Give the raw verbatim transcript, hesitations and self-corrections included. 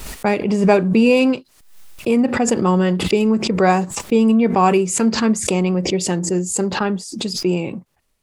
right? It is about being in the present moment, being with your breath, being in your body, sometimes scanning with your senses, sometimes just being.